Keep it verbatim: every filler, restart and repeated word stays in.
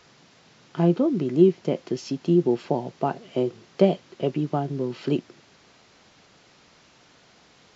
I don't believe that the city will fall apart and that everyone will flip